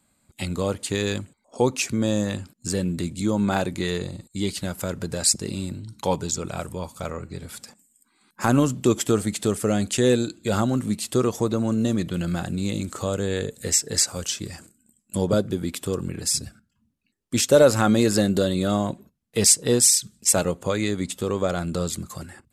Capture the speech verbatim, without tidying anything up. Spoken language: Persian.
انگار که حکم زندگی و مرگ یک نفر به دست این قابض الارواح قرار گرفته. هنوز دکتر ویکتور فرانکل یا همون ویکتور خودمون نمیدونه معنی این کار اس اس ها چیه. نوبت به ویکتور میرسه. بیشتر از همه زندانیا اس اس سر و پای ویکتور رو ورانداز میکنه.